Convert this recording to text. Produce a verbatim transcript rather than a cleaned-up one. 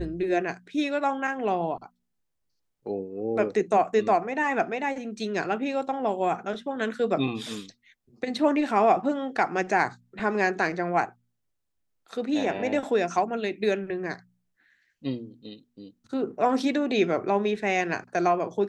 หนึ่งเดือนอ่ะพี่ก็ต้องนั่งรออ่ะโอ้แบบติดต่อติดต่อไม่ได้แบบไม่ได้จริงๆอ่ะแล้วพี่ก็ต้องรออ่ะแล้วช่วงนั้นคือแบบเป็นช่วงที่เขาอ่ะเพิ่งกลับมาจากทำงานต่างจังหวัดคือพี่อ่ะไม่ได้คุยกับเขามันเลยเดือนนึงอ่ะอืมอืมอืมคือลองคิดดูดิแบบเรามีแฟนอ่ะแต่เราแบบคุย